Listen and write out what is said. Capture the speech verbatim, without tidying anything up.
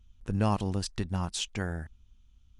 The Nautilus did not stir.